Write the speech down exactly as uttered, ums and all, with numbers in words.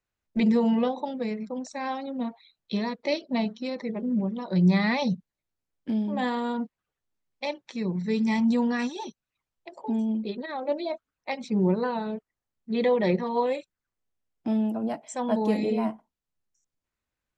Bình thường lâu không về thì không sao, nhưng mà ý là Tết này kia thì vẫn muốn là ở nhà ấy. Ừ. Mà em kiểu về nhà nhiều ngày ấy, em không Ừ. tí nào luôn ấy. Em, em chỉ muốn là đi đâu đấy thôi. Ừ, công nhận. Xong Mà kiểu như rồi. là